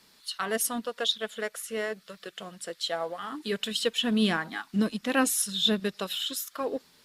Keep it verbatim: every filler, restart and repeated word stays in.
ale są to też refleksje dotyczące ciała i oczywiście przemijania. No i teraz, żeby to wszystko